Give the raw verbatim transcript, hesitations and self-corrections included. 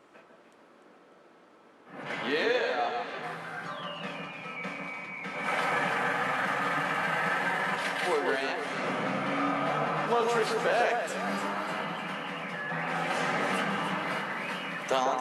Yeah. Boy, Grant. Much respect. Don.